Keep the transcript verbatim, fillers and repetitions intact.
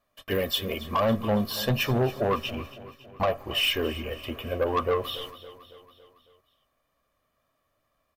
Experiencing a mind-blowing sensual orgy, Mike was sure he had taken an overdose.